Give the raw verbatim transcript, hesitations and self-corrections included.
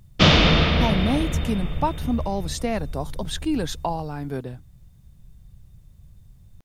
Nei miid kin in part fan de Alvestêdetocht op skilers ôflein wurde.